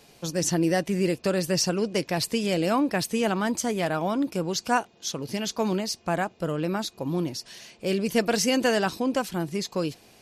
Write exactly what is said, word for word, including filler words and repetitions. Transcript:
de Sanidad y directores de salud de Castilla y León, Castilla-La Mancha y Aragón, que busca soluciones comunes para problemas comunes. El vicepresidente de la Junta, Francisco Higuera.